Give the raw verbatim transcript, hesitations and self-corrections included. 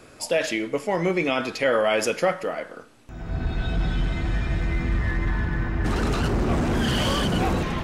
statue before moving on to terrorize a truck driver.